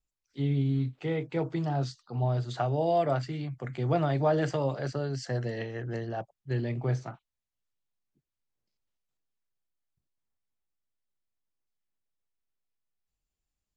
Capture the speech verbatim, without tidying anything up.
¿Y qué, qué opinas como de su sabor o así? Porque bueno, igual eso, eso es eh, de, de la, de la encuesta.